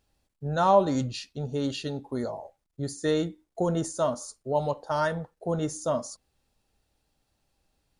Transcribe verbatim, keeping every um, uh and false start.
Knowledge in Haitian Creole. You say connaissance. One more time, connaissance.